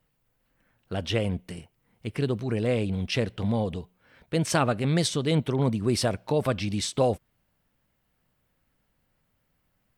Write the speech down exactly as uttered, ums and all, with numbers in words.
La gente, e credo pure lei in un certo modo, pensava che messo dentro uno di quei sarcofagi di stoffa